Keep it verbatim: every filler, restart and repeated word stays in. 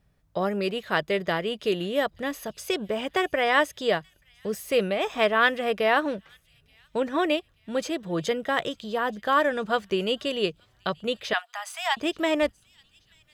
और मेरी ख़ातिरदारी के लिए अपना सबसे बेहतर प्रयास किया, उससे मैं हैरान रह गया हूँ। उन्होंने मुझे भोजन का एक यादगार अनुभव देने के लिए अपनी क्षमता से अधिक मेहनत